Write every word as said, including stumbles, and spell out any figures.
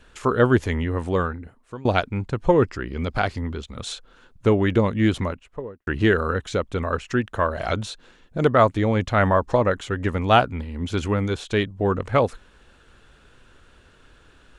for everything you have learned, from Latin to poetry in the packing business, though we don't use much poetry here except in our streetcar ads, and about the only time our products are given Latin names is when this state Board of Health